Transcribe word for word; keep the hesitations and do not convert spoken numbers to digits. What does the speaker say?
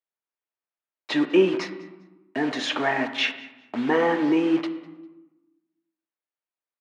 To eat and to scratch, a man need